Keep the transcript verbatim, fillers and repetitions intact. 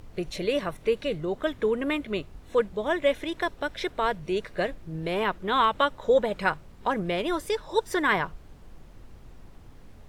पिछले हफ्ते के लोकल टूर्नामेंट में फुटबॉल रेफरी का पक्षपात देखकर मैं अपना आपा खो बैठा और मैंने उसे खूब सुनाया।